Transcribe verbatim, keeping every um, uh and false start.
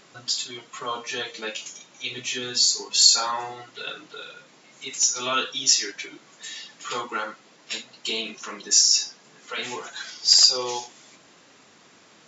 to your project, like images or sound, and uh, it's a lot easier to program a game from this framework. So